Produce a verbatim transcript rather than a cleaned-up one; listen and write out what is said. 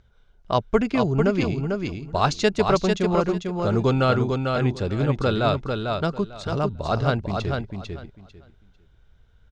అప్పటికే ఉన్నవి ఉన్నవి పాశ్చాత్య ప్రపంచం వారు కనుగొన్నారు అని చదివినప్పుడల్లా నాకు చాలా బాధ అనిపించేది.